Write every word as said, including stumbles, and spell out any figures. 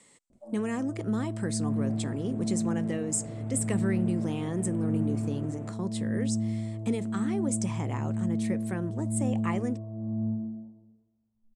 Now, when I look at my personal growth journey, which is one of those discovering new lands and learning new things and cultures, and if I was to head out on a trip from, let's say, island